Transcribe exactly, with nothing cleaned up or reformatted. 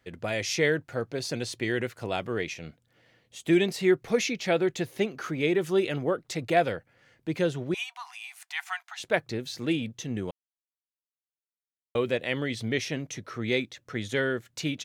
By a shared purpose and a spirit of collaboration. Students here push each other to think creatively and work together because we believe different perspectives lead to new ideas. We know that Emory's mission to create, preserve, teach,